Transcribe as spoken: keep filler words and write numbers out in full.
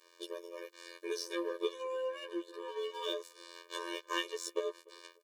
just by the way, this is the word, and I just spoke